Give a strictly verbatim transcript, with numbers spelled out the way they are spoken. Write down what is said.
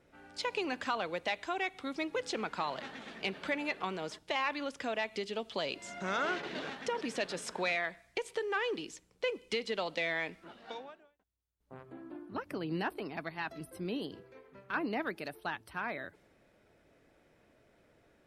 Checking the color with that Kodak Proving whatchamacallit, and printing it on those fabulous Kodak digital plates. Huh? Don't be such a square. It's the nineties. Think digital, Darren. Luckily, nothing ever happens to me. I never get a flat tire.